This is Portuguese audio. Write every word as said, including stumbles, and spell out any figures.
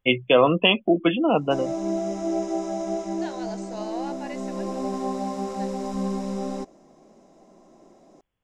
É que ela não tem culpa de nada, né? Não, ela só apareceu ali.